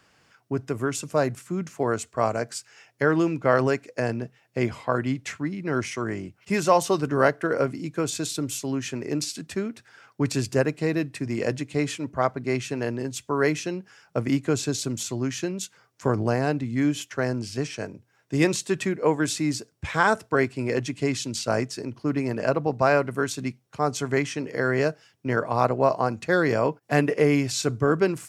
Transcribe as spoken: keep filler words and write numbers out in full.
With diversified food forest products, heirloom garlic, and a hardy tree nursery. He is also the director of Ecosystem Solution Institute, which is dedicated to the education, propagation, and inspiration of ecosystem solutions for land use transition. The Institute oversees path-breaking education sites, including an edible biodiversity conservation area near Ottawa, Ontario, and a suburban